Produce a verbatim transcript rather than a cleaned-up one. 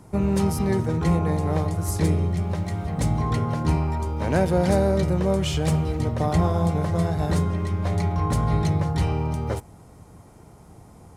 Knew the meaning of the sea. I never held emotion in the palm of my hand.